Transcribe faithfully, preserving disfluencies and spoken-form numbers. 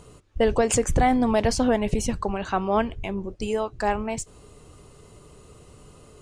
del cual se extraen numerosos beneficios como el jamón, embutido, carnes